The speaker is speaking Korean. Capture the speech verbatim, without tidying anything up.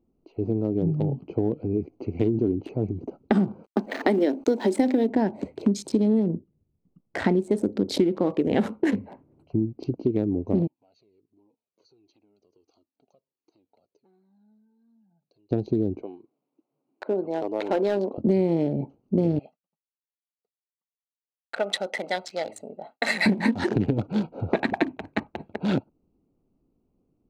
제 생각엔 음. 어, 저 제 개인적인 취향입니다. 아니요. 또 다시 생각해보니까 김치찌개는 간이 세서 또 질릴 것 같긴 해요. 김치찌개는 뭔가 네. 맛이 뭐 무슨 재료를 넣어도 다 똑같을 것 같아요. 된장찌개는 좀 그러네요. 겨냥 네, 네. 그럼 저 된장찌개 하겠습니다. 아, 그래요?